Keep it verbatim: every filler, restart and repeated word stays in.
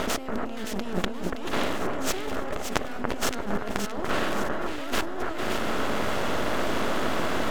سے بنیادی علوم میں عزت اور احترام کے ساتھ برتاؤ.